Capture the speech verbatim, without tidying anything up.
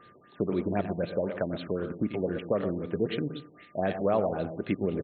so that we can have the best outcomes for the people that are struggling with addiction, as well as the people in the